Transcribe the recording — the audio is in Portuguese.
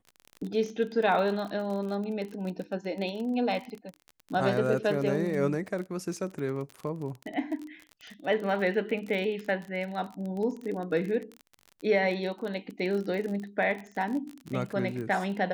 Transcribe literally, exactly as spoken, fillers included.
de estrutural eu não, eu não me meto muito a fazer, nem elétrica. Uma Ah, vez eu fui elétrica, eu fazer nem, eu um. nem quero que você se atreva, por favor. Mas uma vez eu tentei fazer uma- um lustre, um abajur, e aí eu conectei os dois muito perto, sabe? Não Tem que conectar um acredito. em cada